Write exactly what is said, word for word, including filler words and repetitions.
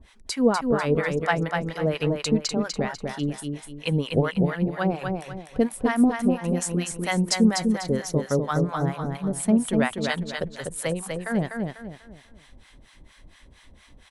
Two operators, by manipulating two telegraph keys in the ordinary way, can simultaneously send two messages over one line in the same direction with the same current.